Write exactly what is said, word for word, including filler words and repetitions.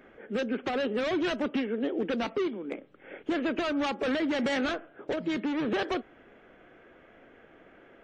Δεν τους παρέχει όχι να ποτίζουνε, ούτε να πίνουνε. Και αυτό τώρα μου λέγει εμένα ότι επειδή δεν